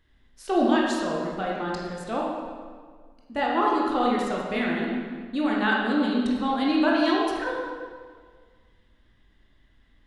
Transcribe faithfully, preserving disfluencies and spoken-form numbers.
So much so, replied Monte Cristo, that while you call yourself baron, you are not willing to call anybody else count.